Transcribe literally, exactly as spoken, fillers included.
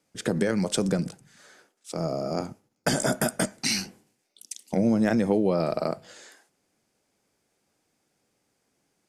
مش كان بيعمل ماتشات جامدة. ف عموما يعني هو